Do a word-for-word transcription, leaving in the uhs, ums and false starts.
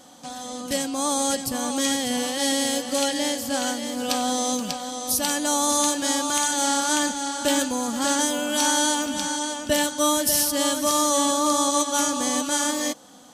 به ماتم گل زهرا سلام من به محرم به قصه و غم من